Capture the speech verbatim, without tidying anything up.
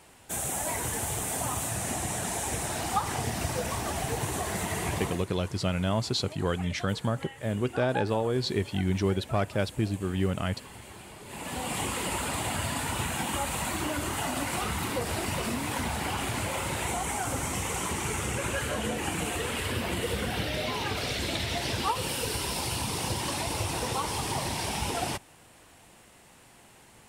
Take a look at Life Design Analysis if you are in the insurance market. And with that, as always, if you enjoy this podcast, please leave a review on iTunes.